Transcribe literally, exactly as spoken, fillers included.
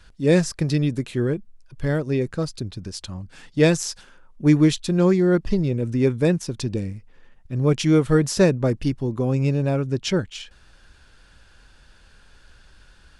Yes, continued the curate, apparently accustomed to this tone. Yes, we wish to know your opinion of the events of today, and what you have heard said by people going in and out of the church.